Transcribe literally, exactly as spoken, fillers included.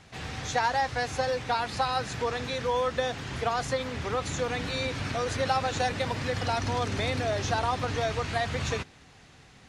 शारा Faisal, Karsaz, Korangi road crossing, brooks चौरंगी और उसके अलावा शहर के मुख्तलिफ इलाकों और मेन शाहराहों पर जो है वो ट्रैफिक